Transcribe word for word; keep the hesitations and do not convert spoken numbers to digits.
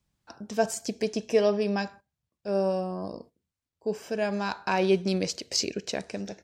dvacetipětikilovýma uh, kuframa a jedním ještě příručákem, tak